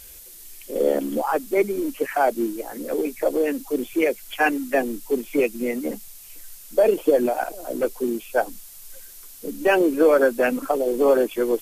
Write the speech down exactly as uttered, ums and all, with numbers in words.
معدلی انتخابی یعنی ئەوەی کە بڵێن کورسیەک چەند دەنگ کورسیەک دێنێ بەرسە لە کوردستان دەنگ زۆرە دەن خەڵک زۆرە چێ بۆ